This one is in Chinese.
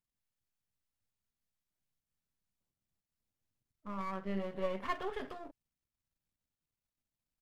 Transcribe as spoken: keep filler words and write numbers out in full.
哦，对对对，它都是动